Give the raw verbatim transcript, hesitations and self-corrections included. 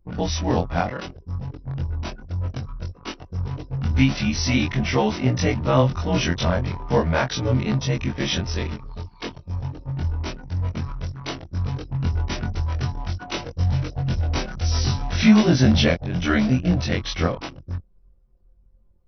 full swirl pattern. B T C controls intake valve closure timing for maximum intake efficiency. Fuel is injected during the intake stroke.